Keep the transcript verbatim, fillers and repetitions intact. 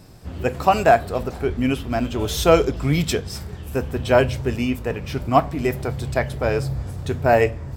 The conduct of the municipal manager was so egregious that the judge believed that it should not be left up to taxpayers to pay,